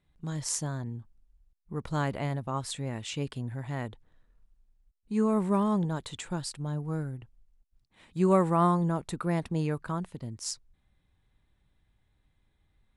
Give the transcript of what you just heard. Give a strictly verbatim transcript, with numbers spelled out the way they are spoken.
"My son," replied Anne of Austria, shaking her head, "you are wrong not to trust my word. You are wrong not to grant me your confidence.